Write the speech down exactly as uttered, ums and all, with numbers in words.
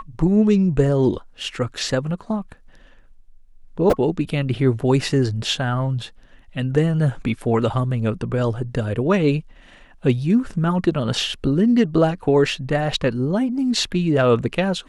booming bell struck seven o'clock. Bobo began to hear voices and sounds, and then, before the humming of the bell had died away, a youth mounted on a splendid black horse dashed at lightning speed out of the castle.